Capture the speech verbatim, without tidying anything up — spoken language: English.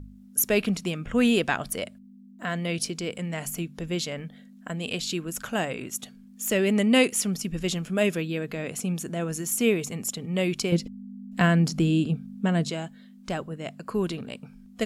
spoken to the employee about it and noted it in their supervision, and the issue was closed. So in the notes from supervision from over a year ago, it seems that there was a serious incident noted and the manager dealt with it accordingly. The